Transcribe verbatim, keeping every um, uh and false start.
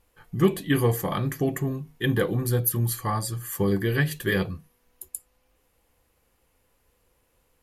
wird ihrer Verantwortung in der Umsetzungsphase voll gerecht werden.